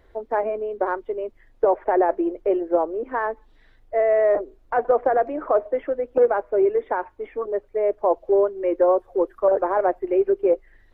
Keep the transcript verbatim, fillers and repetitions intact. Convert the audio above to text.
ممتحنین و همچنین داوطلبین الزامی هست. از داوطلبین خواسته شده که وسایل شخصیشون مثل پاکن، مداد، خودکار و هر وسیله‌ای رو که